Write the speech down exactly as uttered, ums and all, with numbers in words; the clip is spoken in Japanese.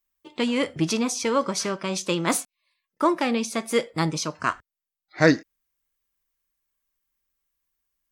というビジネス書をご紹介しています。今回の一冊何でしょうか？はい。